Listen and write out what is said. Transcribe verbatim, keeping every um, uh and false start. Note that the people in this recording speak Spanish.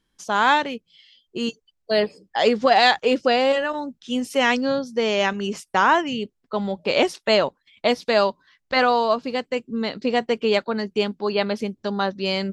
casar y, y pues ahí fue, y fueron quince años de amistad y como que es feo, es feo. Pero fíjate, me- fíjate que ya con el tiempo ya me siento más bien